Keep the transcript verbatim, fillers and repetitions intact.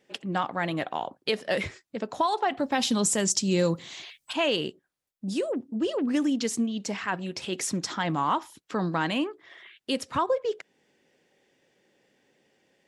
not running at all. If a, if a qualified professional says to you, hey, you, we really just need to have you take some time off from running, it's probably because